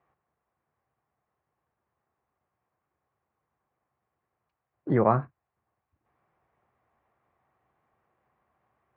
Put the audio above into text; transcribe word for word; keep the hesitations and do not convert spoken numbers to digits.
有啊。